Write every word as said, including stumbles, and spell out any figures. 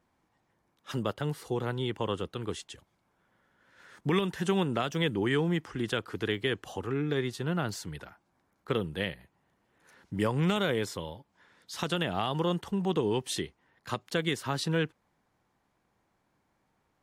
한바탕 소란이 벌어졌던 것이죠. 물론 태종은 나중에 노여움이 풀리자 그들에게 벌을 내리지는 않습니다. 그런데 명나라에서 사전에 아무런 통보도 없이 갑자기 사신을